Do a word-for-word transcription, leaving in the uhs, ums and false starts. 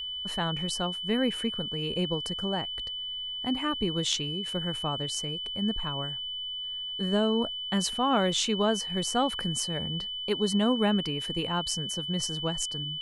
found herself very frequently able to collect, and happy was she, for her father's sake, in the power. Though, as far as she was herself concerned, it was no remedy for the absence of Missus Weston.